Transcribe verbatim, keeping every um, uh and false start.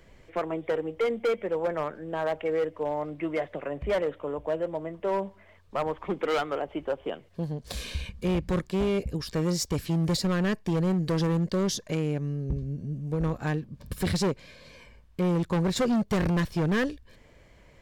de forma intermitente, pero bueno, nada que ver con lluvias torrenciales, con lo cual de momento vamos controlando la situación. Uh-huh. Eh, porque ustedes este fin de semana tienen dos eventos, eh, bueno, al, fíjese, el Congreso Internacional